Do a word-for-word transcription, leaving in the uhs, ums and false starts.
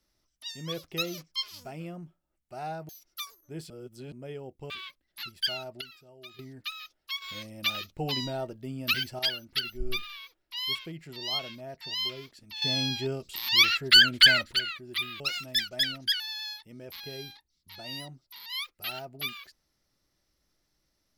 M F K, Bam, five. This is a male puppy. He's five weeks old here. And I pulled him out of the den. He's hollering pretty good. This features a lot of natural breaks and change-ups. It'll trigger any kind of predator that he's up named Bam. M F K, Bam, five weeks.